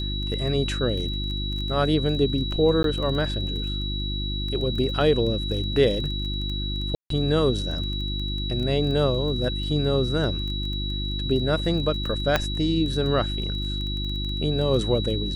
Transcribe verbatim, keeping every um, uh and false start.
to any trade, not even to be porters or messengers. It would be idle if they did, for he knows them, and they know that he knows them, to be nothing but professed thieves and ruffians. He knows where they reside.